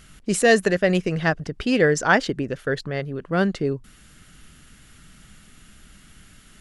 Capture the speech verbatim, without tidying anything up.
He says that if anything happened to Peters, I should be the first man he would run to.